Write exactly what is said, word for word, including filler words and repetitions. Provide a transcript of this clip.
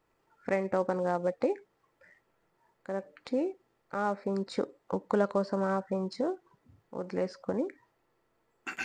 front open కాబట్టి correct half inch ఉక్కుల కోసం half inch వదిలేసుకొని